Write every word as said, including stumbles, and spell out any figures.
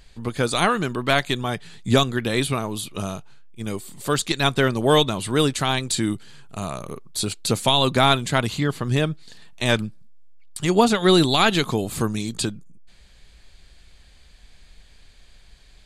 Because I remember back in my younger days when I was, uh, you know, first getting out there in the world, and I was really trying to, uh, to, to follow God and try to hear from him. And it wasn't really logical for me to